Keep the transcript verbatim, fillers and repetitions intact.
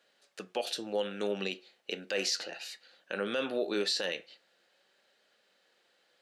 the bottom one normally in bass clef. And remember what we were saying.